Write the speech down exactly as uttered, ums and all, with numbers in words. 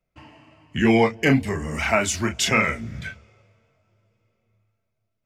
Your Emperor has returned.